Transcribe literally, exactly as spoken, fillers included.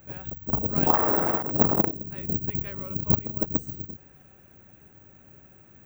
Yeah, ride a horse. I think I rode a pony once.